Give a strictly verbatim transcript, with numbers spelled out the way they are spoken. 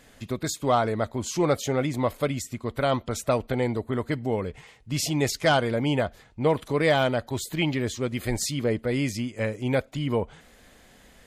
Cito testuale: ma col suo nazionalismo affaristico Trump sta ottenendo quello che vuole, disinnescare la mina nordcoreana, costringere sulla difensiva i paesi eh, in attivo